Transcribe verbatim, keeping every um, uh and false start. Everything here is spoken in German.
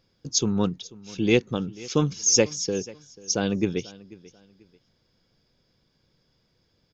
zum Mund verliert man fünf Sechstel seiner Gewicht.